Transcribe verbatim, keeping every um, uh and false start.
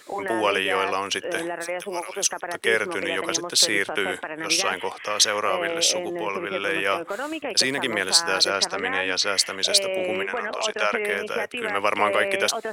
puoli, joilla on sitten varallisuutta kertynyt, joka sitten siirtyy jossain kohtaa seuraaville sukupolville. Ja, ja siinäkin mielessä tämä säästäminen ja säästämisestä puhuminen on tosi tärkeää. Että kyllä me varmaan kaikki tästä